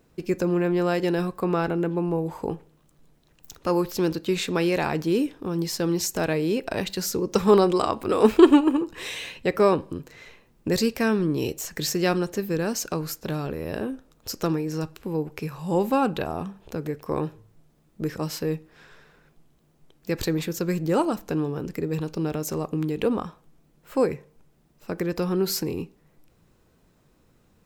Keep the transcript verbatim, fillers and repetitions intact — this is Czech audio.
Díky tomu neměla jediného komára nebo mouchu. Pavouci mě totiž mají rádi, oni se o mě starají a ještě se u toho nadlápnou. Jako neříkám nic, když se dělám na ty videa z Austrálie, co tam mají za pavouky, hovada, tak jako bych asi... Já přemýšlím, co bych dělala v ten moment, kdybych na to narazila u mě doma. Fuj, fakt je to hnusný.